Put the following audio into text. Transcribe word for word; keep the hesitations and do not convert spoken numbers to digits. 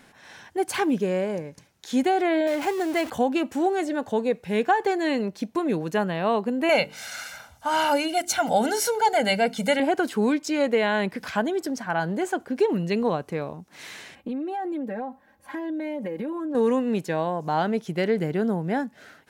근데 참 이게 기대를 했는데 거기에 부응해지면 거기에 배가 되는 기쁨이 오잖아요. 근데 아, 이게 참 어느 순간에 내가 기대를 해도 좋을지에 대한 그 가늠이 좀 잘 안 돼서 그게 문제인 것 같아요. 임미연 님도요. 삶의 내려온 울음이죠. 마음의 기대를 내려놓으면